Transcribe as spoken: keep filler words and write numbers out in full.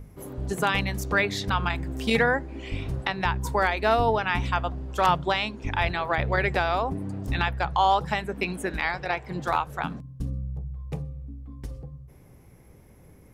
design inspiration on my computer, and that's where I go when I have a draw blank. I know right where to go, and I've got all kinds of things in there that I can draw from.